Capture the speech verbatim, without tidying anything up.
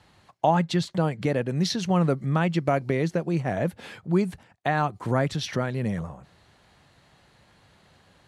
I just don't get it. And this is one of the major bugbears that we have with our great Australian airline.